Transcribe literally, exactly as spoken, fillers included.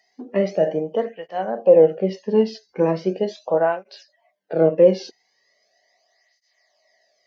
Ha estat interpretada per orquestres clàssiques, corals, rapers.